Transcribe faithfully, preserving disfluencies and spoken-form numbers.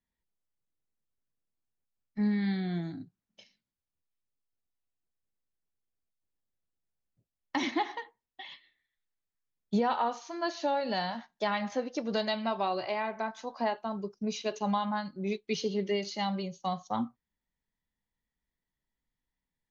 Hımm. Ya, aslında şöyle, yani, tabii ki bu dönemime bağlı. Eğer ben çok hayattan bıkmış ve tamamen büyük bir şehirde yaşayan bir insansam